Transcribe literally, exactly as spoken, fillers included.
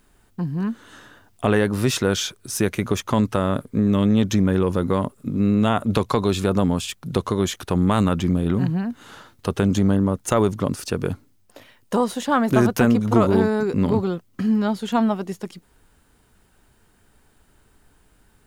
Mhm. Ale jak wyślesz z jakiegoś konta, no nie gmailowego, na, do kogoś wiadomość, do kogoś, kto ma na Gmailu, mhm. to ten Gmail ma cały wgląd w ciebie. To słyszałam, jest nawet ten taki Google. Pro, y, no. Google. No, słyszałam, nawet jest taki